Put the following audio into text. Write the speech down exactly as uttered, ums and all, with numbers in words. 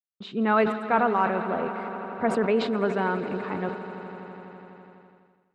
You know, it's got a lot of, like, preservationalism and kind of